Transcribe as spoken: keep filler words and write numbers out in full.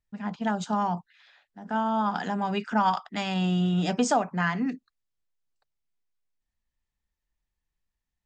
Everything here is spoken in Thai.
นะคะที่เราชอบ แล้วก็เรามาวิเคราะห์ในเอพิโซดนั้น